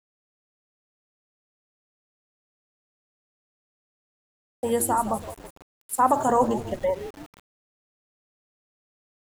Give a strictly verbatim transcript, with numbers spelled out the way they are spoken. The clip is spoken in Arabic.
هي صعبة، صعبة كراجل كمان.